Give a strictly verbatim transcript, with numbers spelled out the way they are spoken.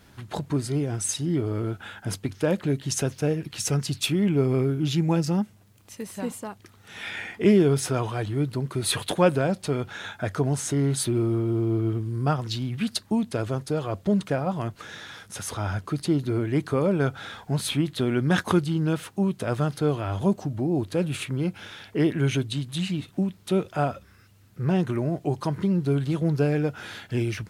Vous proposez ainsi euh, un spectacle qui, qui s'intitule euh, J moins un. C'est ça. C'est ça. Et euh, ça aura lieu donc sur trois dates, euh, à commencer ce mardi huit août à vingt heures à Pont-de-Car. Ça sera à côté de l'école. Ensuite, le mercredi neuf août à vingt heures à Recoubeau, au Tas du Fumier. Et le jeudi dix août à Minglon, au camping de l'Hirondelle. Et je